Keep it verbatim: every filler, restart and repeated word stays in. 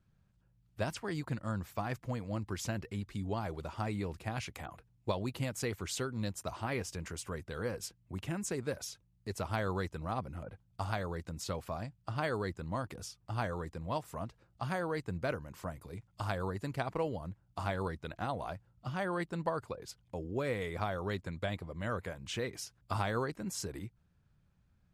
That's where you can earn five point one percent A P Y with a high-yield cash account. While we can't say for certain it's the highest interest rate there is, we can say this. It's a higher rate than Robinhood, a higher rate than SoFi, a higher rate than Marcus, a higher rate than Wealthfront, a higher rate than Betterment, frankly, a higher rate than Capital One, a higher rate than Ally, a higher rate than Barclays, a way higher rate than Bank of America and Chase, a higher rate than Citi,